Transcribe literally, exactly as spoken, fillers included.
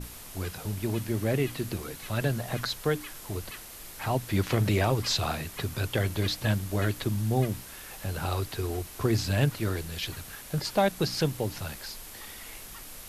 with whom you would be ready to do it. Find an expert who would help you from the outside to better understand where to move and how to present your initiative. And start with simple things.